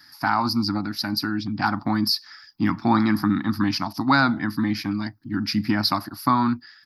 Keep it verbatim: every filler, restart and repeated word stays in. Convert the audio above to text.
thousands of other sensors and data points, you know, pulling in from information off the web, information like your G P S off your phone.